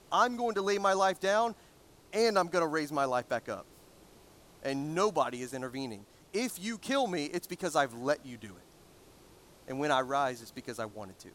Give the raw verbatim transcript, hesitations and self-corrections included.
I'm going to lay my life down and I'm going to raise my life back up. And nobody is intervening. If you kill me, it's because I've let you do it. And when I rise, it's because I wanted to.